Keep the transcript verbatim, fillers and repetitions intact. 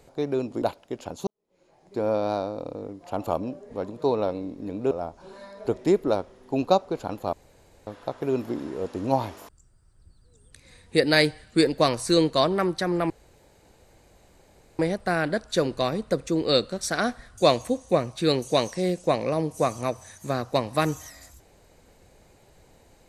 Cái đơn vị đặt cái sản xuất uh, sản phẩm và chúng tôi là những đơn là trực tiếp là cung cấp cái sản phẩm các cái đơn vị ở tỉnh ngoài. Hiện nay, huyện Quảng Xương có năm trăm năm mươi hecta đất trồng cói tập trung ở các xã Quảng Phúc, Quảng Trường, Quảng Khê, Quảng Long, Quảng Ngọc và Quảng Văn.